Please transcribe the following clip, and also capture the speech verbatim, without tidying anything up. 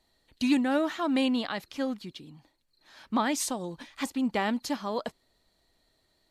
Do you know how many I've killed, Eugene? My soul has been damned to hell a